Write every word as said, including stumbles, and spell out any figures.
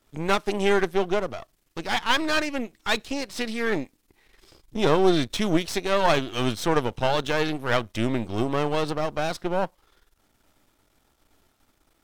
nothing here to feel good about. Like, I, I'm not even, I can't sit here and, you know, was it two weeks ago, I, I was sort of apologizing for how doom and gloom I was about basketball.